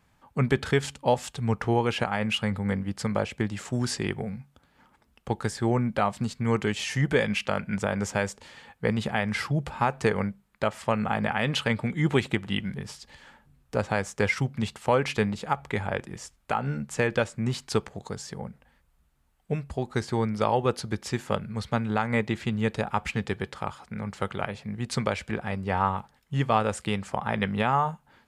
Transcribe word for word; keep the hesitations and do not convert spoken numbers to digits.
und betrifft oft motorische Einschränkungen, wie zum Beispiel die Fußhebung. Progression darf nicht nur durch Schübe entstanden sein, das heißt, wenn ich einen Schub hatte und davon eine Einschränkung übrig geblieben ist, das heißt, der Schub nicht vollständig abgeheilt ist, dann zählt das nicht zur Progression. Um Progression sauber zu beziffern, muss man lange definierte Abschnitte betrachten und vergleichen, wie zum Beispiel ein Jahr. Wie war das Gen vor einem Jahr?